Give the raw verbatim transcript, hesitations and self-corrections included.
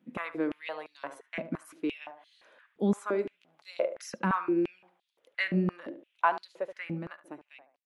gave a really nice atmosphere. Also that um, in under fifteen minutes, I think,